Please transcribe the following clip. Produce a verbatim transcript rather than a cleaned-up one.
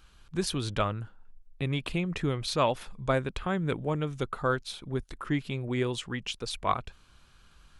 This was done, and he came to himself by the time that one of the carts with the creaking wheels reached the spot.